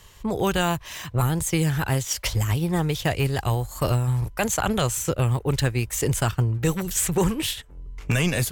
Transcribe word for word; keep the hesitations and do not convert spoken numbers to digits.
Oder waren Sie als kleiner Michael auch äh, ganz anders äh, unterwegs in Sachen Berufswunsch? Nein, also